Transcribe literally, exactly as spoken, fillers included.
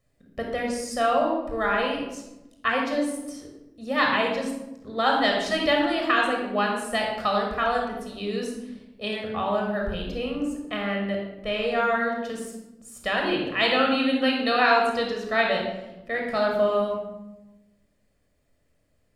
but they're so bright. I just, yeah, I just love them. She like definitely has like one set color palette that's used in all of her paintings, and they are just stunning. I don't even like know how else to describe it. Very colorful.